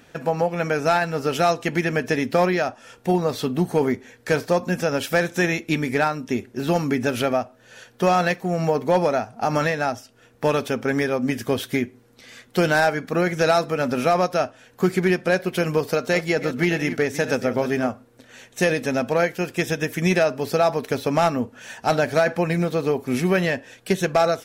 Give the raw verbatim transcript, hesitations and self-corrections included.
Pomogneme zajedno za žalke, budeme teritorija puna su duhovi, krstotnica na šverceri, imigranti, zombi država. To nekomu mu odgovora, ama не нас, поръча премиерът Мицковски. Той наяви проект за разбой на държавата, кој ќе биде преточен во стратегија до две илјади и педесета година. Целите на проектот ќе се дефинираат во соработка со МАНУ, а на крај по нивното заокружување ќе се барат